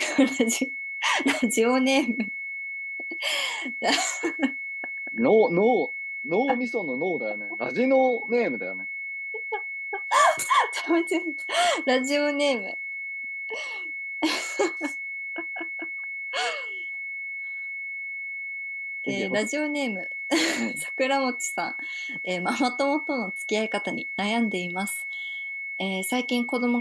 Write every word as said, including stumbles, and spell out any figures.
ラジラジオネーム脳脳脳みその脳だよね。ラジノネームだよね。ラジオネームえー、ラジオネーム桜餅さん、えー、ママ友との付き合い方に悩んでいます。えー、最近子供